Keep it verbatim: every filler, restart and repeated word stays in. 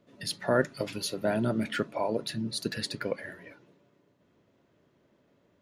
is part of the Savannah Metropolitan Statistical Area.